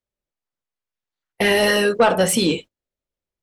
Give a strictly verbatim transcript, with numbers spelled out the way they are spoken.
Eh, guarda, sì,